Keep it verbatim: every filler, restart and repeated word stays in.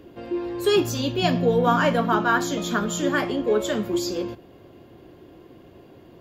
所以，即便国王爱德华八世尝试和英国政府协